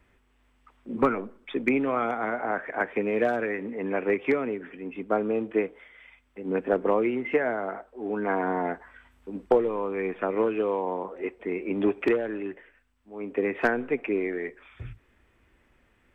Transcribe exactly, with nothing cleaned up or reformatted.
Bueno, vino a, a, a generar en, en la región y principalmente en nuestra provincia una un polo de desarrollo este, industrial muy interesante que